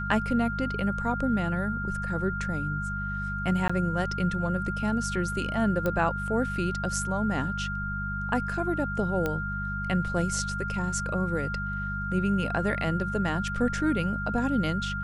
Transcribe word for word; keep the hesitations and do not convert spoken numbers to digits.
I connected in a proper manner with covered trains, and having let into one of the canisters the end of about four feet of slow match, I covered up the hole and placed the cask over it, leaving the other end of the match protruding about an inch